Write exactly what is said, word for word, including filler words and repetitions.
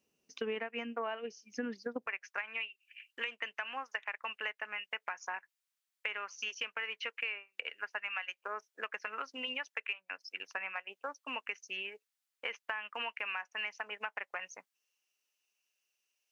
estuviera viendo algo y sí se nos hizo súper extraño y lo intentamos dejar completamente pasar. Pero sí, siempre he dicho que los animalitos, lo que son los niños pequeños y los animalitos como que sí están como que más en esa misma frecuencia.